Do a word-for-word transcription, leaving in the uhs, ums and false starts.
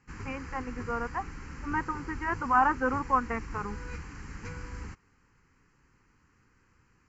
Change करने की ज़रूरत है तो मैं तुमसे जो है दोबारा ज़रूर कांटेक्ट करूँ।